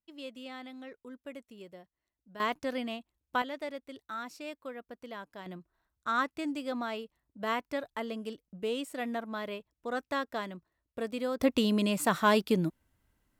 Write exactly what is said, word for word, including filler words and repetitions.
ഈ വ്യതിയാനങ്ങൾ ഉൾപ്പെടുത്തിയത് ബാറ്ററിനെ പലതരത്തിൽ ആശയക്കുഴപ്പത്തിലാക്കാനും ആത്യന്തികമായി ബാറ്റർ അല്ലെങ്കിൽ ബേസ് റണ്ണർമാരെ പുറത്താക്കാനും പ്രതിരോധ ടീമിനെ സഹായിക്കുന്നു.